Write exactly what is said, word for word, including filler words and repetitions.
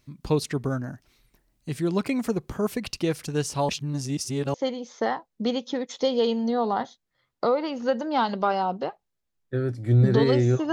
poster burner. If you're looking for the perfect gift this holiday season, serisi bir iki üçte yayınlıyorlar. Öyle izledim yani bayağı bir. Evet, günlere yayıyor. Dolayısıyla